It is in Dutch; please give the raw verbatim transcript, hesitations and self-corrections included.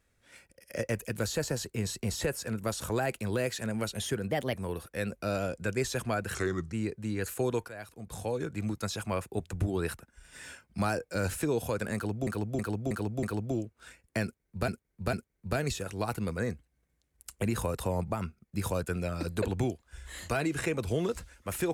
Het, het was zes zes in, in sets en het was gelijk in legs en er was een sudden dead leg nodig. En uh, dat is zeg maar degene die, die het voordeel krijgt om te gooien, die moet dan zeg maar op de boel richten. Maar uh, Phil gooit een enkele boel, enkele boel, enkele boel, enkele boel, enkele boel. En Ban, Ban, Bunny zegt, laat hem er maar in. En die gooit gewoon bam, die gooit een uh, dubbele boel. Bunny begint met honderd, maar Phil